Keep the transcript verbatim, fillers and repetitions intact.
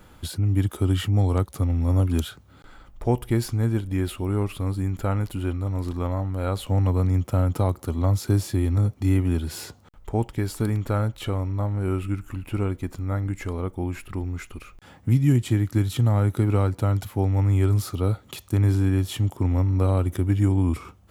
bir karışımı olarak tanımlanabilir. Podcast nedir diye soruyorsanız internet üzerinden hazırlanan veya sonradan internete aktarılan ses yayını diyebiliriz. Podcastler internet çağından ve özgür kültür hareketinden güç alarak oluşturulmuştur. Video içerikler için harika bir alternatif olmanın yanı sıra kitlenizle iletişim kurmanın da harika bir yoludur.